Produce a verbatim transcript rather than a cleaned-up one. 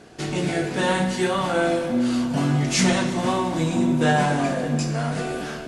In your backyard, on your trampoline that night.